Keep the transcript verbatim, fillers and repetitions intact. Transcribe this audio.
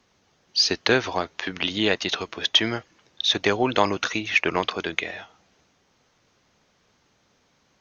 Cette œuvre, publiée à titre posthume, se déroule dans l'Autriche de l'entre-deux-guerres.